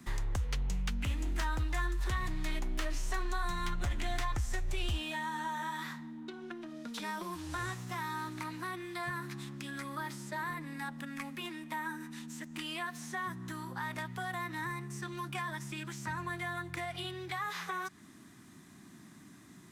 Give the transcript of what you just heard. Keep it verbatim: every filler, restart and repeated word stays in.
Bintang dan planet bersama bergerak setia. Jauh mata memandang, di luar sana penuh bintang. Setiap satu ada peranan, semua galaksi bersama dalam keindahan.